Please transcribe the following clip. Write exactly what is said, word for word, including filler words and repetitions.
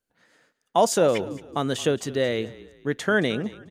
Also on the show today, returning